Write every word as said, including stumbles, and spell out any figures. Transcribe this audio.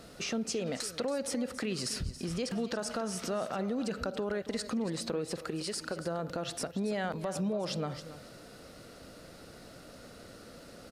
Еще теме. Строится ли в кризис? И здесь будут рассказы о людях, которые рискнули строиться в кризис, когда, кажется, невозможно